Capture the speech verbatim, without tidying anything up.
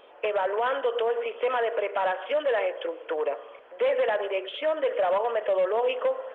evaluando todo el sistema de preparación de las estructuras, desde la dirección del trabajo metodológico